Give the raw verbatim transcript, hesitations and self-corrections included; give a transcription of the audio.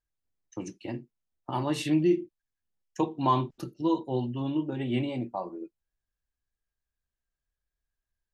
çocukken. Ama şimdi çok mantıklı olduğunu böyle yeni yeni kavruyorum.